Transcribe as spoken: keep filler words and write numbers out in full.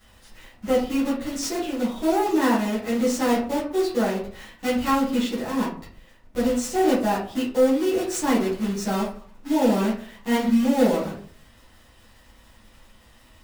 that he would consider the whole matter and decide what was right and how he should act. But instead of that, he only excited himself more and more.